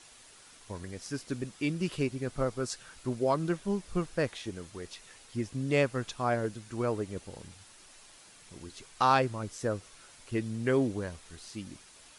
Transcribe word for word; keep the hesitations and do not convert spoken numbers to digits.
forming a system and indicating a purpose, the wonderful perfection of which he is never tired of dwelling upon, but which I myself can nowhere perceive.